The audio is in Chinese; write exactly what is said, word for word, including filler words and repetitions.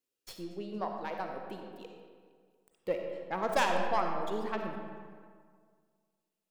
骑 WeMo 来到你的地点。对，然后再来的话呢，就是他可能